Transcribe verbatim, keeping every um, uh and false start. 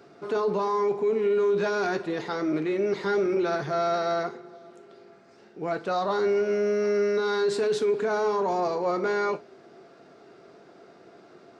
تضع كل ذات حمل حملها وترى الناس سكارى وما